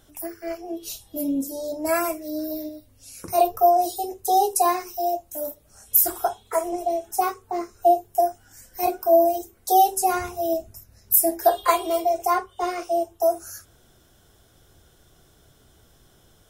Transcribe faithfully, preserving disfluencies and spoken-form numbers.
कहानी मंजीनानी, हर कोई हिंचे चाहे तो सुख अनर जा पाए तो, हर कोई के चाहे तो सुख अनर जा पाए तो।